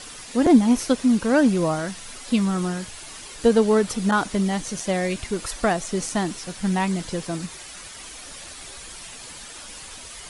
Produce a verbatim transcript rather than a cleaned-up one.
"What a nice-looking girl you are," he murmured, though the words had not been necessary to express his sense of her magnetism.